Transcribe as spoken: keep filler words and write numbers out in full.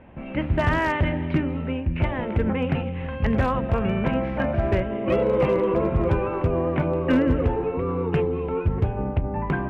decided to be kind to me and offer me success. Mm.